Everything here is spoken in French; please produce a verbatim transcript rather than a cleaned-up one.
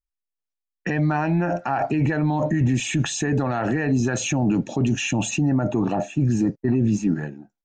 Hayman a également eu du succès dans la réalisation de productions cinématographiques et télévisuelles.